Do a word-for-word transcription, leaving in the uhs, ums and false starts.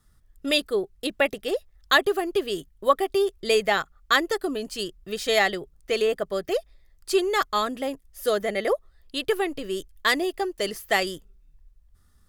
మీకు ఇప్పటికే అటువంటివి ఒకటి లేదా అంతకు మించి విషయాలు తెలియకపోతే, చిన్న ఆన్లైన్ శోధనలో ఇటువంటివి అనేకం తెలుస్తాయి.